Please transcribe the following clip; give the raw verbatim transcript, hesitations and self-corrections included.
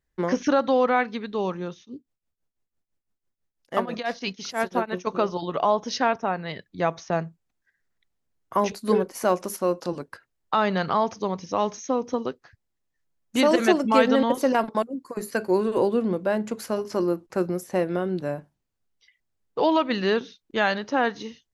Tamam. Kısıra doğrar gibi doğruyorsun. Ama Evet. gerçi ikişer Kısırda tane çok az hızlı. olur. Altışar tane yap sen. Altı Çünkü domates, altı salatalık. aynen altı domates, altı salatalık. Bir demet Salatalık yerine maydanoz. mesela marul koysak olur, olur mu? Ben çok salatalık tadını sevmem de. Olabilir. Yani tercih.